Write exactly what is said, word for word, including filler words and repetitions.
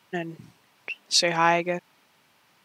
and say hi, I guess.